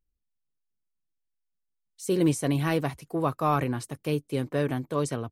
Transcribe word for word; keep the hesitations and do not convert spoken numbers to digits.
Silmissäni häivähti kuva Kaarinasta keittiön pöydän toisella